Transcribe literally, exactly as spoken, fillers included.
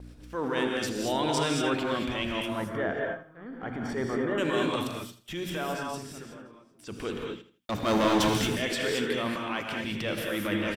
for rent as long as I'm working on paying off my debt. I can save a minimum of two thousand six hundred dollars to put off my loans with the extra income. I can be debt-free by next